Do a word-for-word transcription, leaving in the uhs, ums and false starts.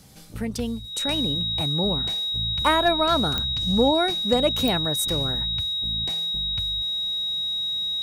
printing, training, and more. Adorama, more than a camera store.